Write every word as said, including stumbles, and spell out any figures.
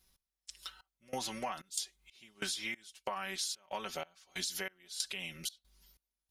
More than once, he was used by Sir Oliver for his various schemes.